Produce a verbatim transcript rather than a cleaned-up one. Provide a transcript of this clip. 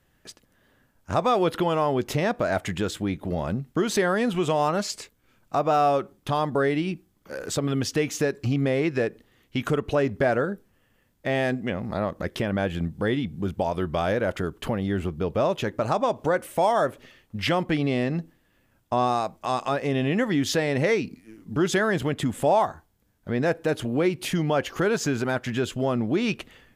How about what's going on with Tampa after just week one? Bruce Arians was honest about Tom Brady, uh, some of the mistakes that he made, that he could have played better. And, you know, I don't, I can't imagine Brady was bothered by it after twenty years with Bill Belichick. But how about Brett Favre jumping in uh, uh, in an interview saying, hey, Bruce Arians went too far. I mean, that that's way too much criticism after just one week.